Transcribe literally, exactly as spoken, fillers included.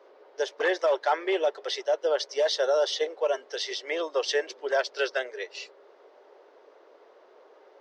Després del canvi, la capacitat de bestiar serà de cent quaranta-sis mil dos-cents pollastres d'engreix.